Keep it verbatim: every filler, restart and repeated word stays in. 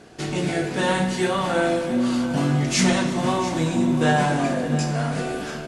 In your backyard, on your trampoline that night.